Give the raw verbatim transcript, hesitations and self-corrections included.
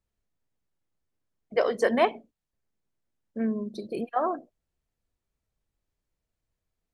Rượu rượu nếp. Ừ, chị chị nhớ.